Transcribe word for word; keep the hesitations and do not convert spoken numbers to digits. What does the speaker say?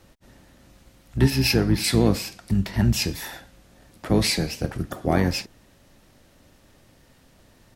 This is a resource-intensive process that requires